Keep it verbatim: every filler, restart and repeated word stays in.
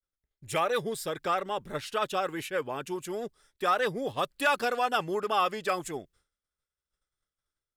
જ્યારે હું સરકારમાં ભ્રષ્ટાચાર વિશે વાંચું છું, ત્યારે હું હત્યા કરવાના મૂડમાં આવી જાઉં છું.